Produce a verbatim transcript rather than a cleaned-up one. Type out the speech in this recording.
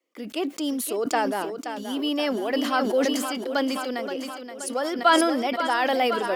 Cricket team ಸೋತಾಗ ಟಿವಿನೇ ಒಡೆದ್ ಹಾಕೋಷ್ಟು ಸಿಟ್ಟು ಬಂದಿತ್ತು ನಂಗೆ. ಸ್ವಲ್ಪನೂ ನೆಟ್ಗ್ ಆಡಲ್ಲ ಇವ್ರುಗಳು.